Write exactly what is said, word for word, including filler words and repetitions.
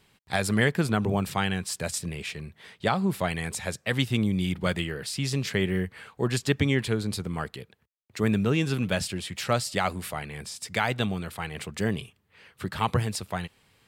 As America's number one finance destination, Yahoo Finance has everything you need, whether you're a seasoned trader or just dipping your toes into the market. Join the millions of investors who trust Yahoo Finance to guide them on their financial journey. For comprehensive finance